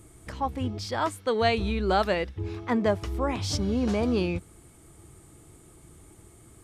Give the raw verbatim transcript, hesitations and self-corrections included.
Coffee just the way you love it, and the fresh new menu.